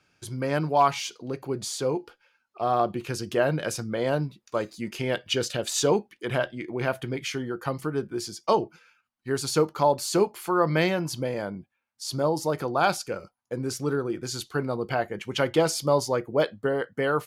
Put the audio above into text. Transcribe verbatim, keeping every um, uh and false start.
Man wash liquid soap. Uh, because again, as a man, like you can't just have soap. It ha- you, we have to make sure you're comforted. This is, oh, here's a soap called Soap for a Man's Man. Smells like Alaska. And this literally, this is printed on the package, which I guess smells like wet bear, bear